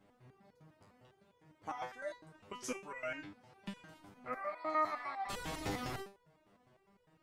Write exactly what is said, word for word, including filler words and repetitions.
Patrick? What's up, Ryan?